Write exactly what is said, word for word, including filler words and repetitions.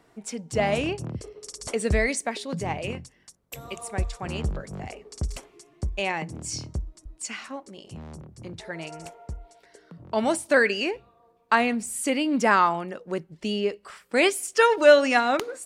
Today is a very special day. It's my twentieth birthday. And to help me in turning almost thirty, I am sitting down with the Krista Williams.